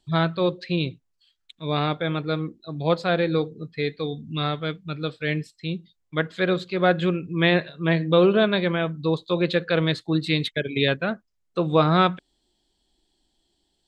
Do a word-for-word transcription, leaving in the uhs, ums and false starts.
हाँ तो थी वहाँ पे, मतलब बहुत सारे लोग थे तो वहाँ पे मतलब फ्रेंड्स थी। बट फिर उसके बाद जो मैं मैं बोल रहा ना कि मैं दोस्तों के चक्कर में स्कूल चेंज कर लिया था, तो वहाँ